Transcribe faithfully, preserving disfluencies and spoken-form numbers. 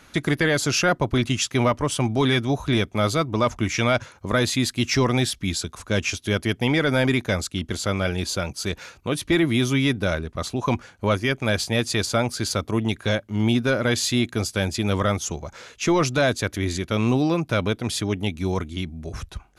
секретаря США по политическим вопросам более двух лет назад была включена в российский черный список в качестве ответной меры на американские персональные санкции. Но теперь визу ей дали, по слухам, в ответ на снятие санкций сотрудника МИДа России Константина Воронцова. Чего ждать от визита Нуланд? Об этом сегодня Георгий Бофт.